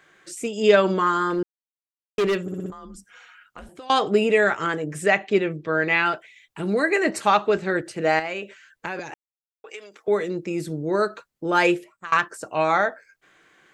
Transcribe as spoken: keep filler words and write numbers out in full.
C E O moms, executive moms, a thought leader on executive burnout. And we're going to talk with her today about how important these work-life hacks are